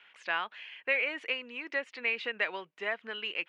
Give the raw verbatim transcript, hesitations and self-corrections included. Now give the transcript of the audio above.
Style, there is a new destination that will definitely